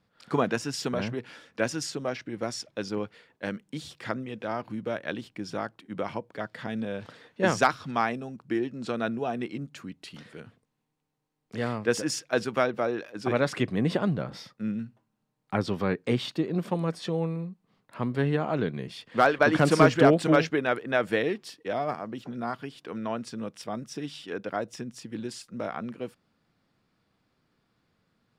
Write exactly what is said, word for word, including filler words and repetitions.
Guck mal, das ist zum Ja. Beispiel, das ist zum Beispiel was, also ähm, ich kann mir darüber ehrlich gesagt überhaupt gar keine Ja, Sachmeinung bilden, sondern nur eine intuitive. ja. Das da- ist, also weil, weil, also, Aber das geht mir nicht anders. mm, Also, weil echte Informationen haben wir hier alle nicht. weil, Du weil ich kannst zum eine Beispiel, hab zum Doku, Beispiel in der, in der Welt, ja, habe ich eine Nachricht um neunzehn Uhr zwanzig, äh, dreizehn Zivilisten bei Angriff